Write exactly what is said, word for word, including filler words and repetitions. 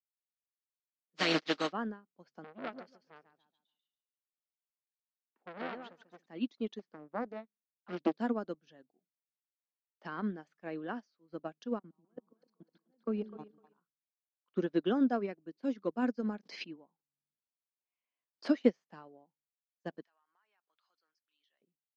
Zaintrygowana postanowiła to sprawdzić. Płynęła przez krystalicznie czystą wodę, aż dotarła do brzegu. Tam, na skraju lasu, zobaczyła małego, smutnego jełonka, który wyglądał, jakby coś go bardzo martwiło. Co się stało? Zapytała Maja, podchodząc bliżej.